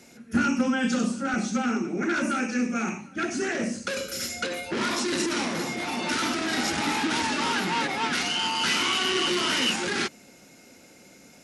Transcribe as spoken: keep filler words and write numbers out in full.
Tanto Major Splash Van, una Sajumba, catch this! Watch this go! Tanto Major Splash Van!